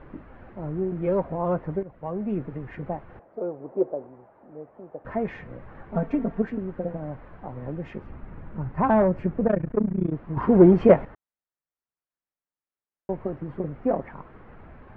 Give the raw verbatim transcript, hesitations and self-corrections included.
啊，因为炎黄特别是黄帝的这个时代，作为武帝本纪的开始啊，这个不是一个偶然的事情啊，它是不但是根据古书文献，包括提出的调查。